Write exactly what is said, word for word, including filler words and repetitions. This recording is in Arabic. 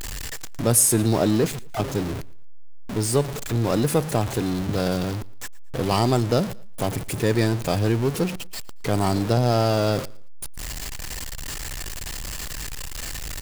بس المؤلفة بتاعت ال... بالظبط المؤلفة بتاعت ال... العمل ده، بتاعت الكتاب يعني بتاع هاري بوتر، كان عندها